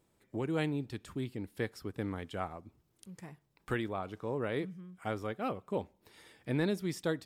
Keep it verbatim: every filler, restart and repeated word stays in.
what do I need to tweak and fix within my job? Okay. Pretty logical, right? Mm-hmm. I was like, oh, cool. And then as we start